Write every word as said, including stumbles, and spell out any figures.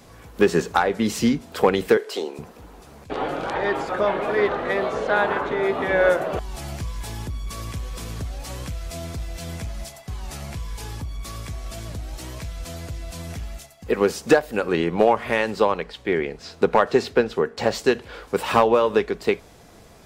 This is I B C twenty thirteen. It's complete insanity here. It was definitely a more hands-on experience. The participants were tested with how well they could take